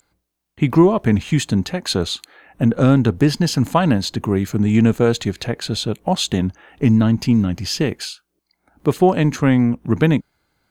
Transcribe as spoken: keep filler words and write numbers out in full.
He grew up in Houston, Texas, and earned a business and finance degree from the University of Texas at Austin in nineteen ninety-six. Before entering rabbinic,